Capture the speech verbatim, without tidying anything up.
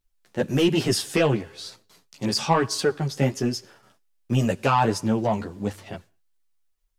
that maybe his failures and his hard circumstances mean that God is no longer with him.